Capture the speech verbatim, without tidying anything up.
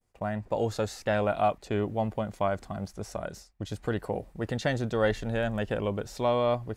plane, but also scale it up to one point five times the size, which is pretty cool. We can change the duration here, make it a little bit slower. We